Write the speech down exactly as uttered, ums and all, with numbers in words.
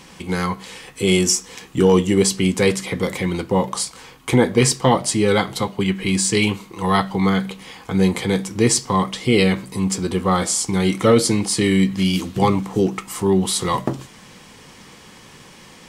now is your U S B data cable that came in the box. Connect this part to your laptop or your P C or Apple Mac, and then connect this part here into the device. Now it goes into the one port for all slot.